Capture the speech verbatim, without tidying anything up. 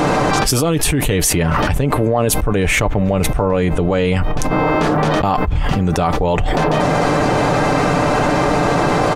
So there's only two caves here. I think one is probably a shop and one is probably the way up in the Dark World.